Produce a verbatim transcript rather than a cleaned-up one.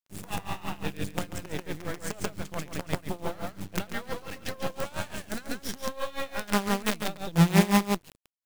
It is Wednesday, February seventh, twenty twenty-four, and I'm your buddy, Joe O'Brien, and I'm in Troy, and I'm reading about the